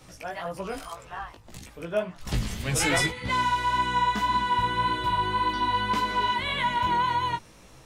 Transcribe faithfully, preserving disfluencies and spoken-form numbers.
Snag alla soldier. Soldier done. Winston's